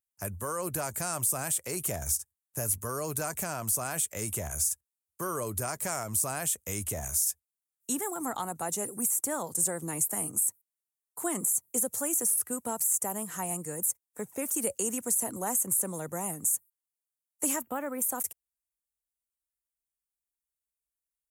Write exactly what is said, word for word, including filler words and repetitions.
at burrow.com slash ACAST. That's burrow.com slash ACAST. burrow.com slash ACAST. Even when we're on a budget, we still deserve nice things. Quince is a place to scoop up stunning high-end goods for fifty to eighty percent less than similar brands. They have buttery soft